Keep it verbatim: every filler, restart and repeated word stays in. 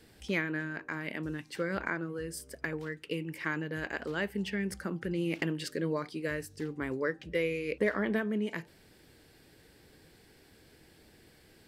Kiana. I am an actuarial analyst. I work in Canada at a life insurance company, and I'm just gonna walk you guys through my work day. There aren't that many